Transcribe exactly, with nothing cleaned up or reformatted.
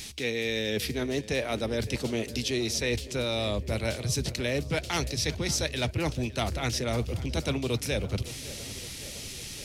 che finalmente ad averti come D J set uh, per Reset Club, anche se questa è la prima puntata, anzi la puntata numero zero per